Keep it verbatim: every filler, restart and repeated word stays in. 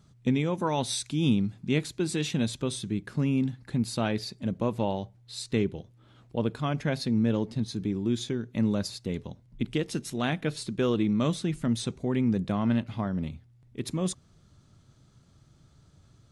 In the overall scheme, the exposition is supposed to be clean, concise, and above all, stable, while the contrasting middle tends to be looser and less stable. It gets its lack of stability mostly from supporting the dominant harmony. Its most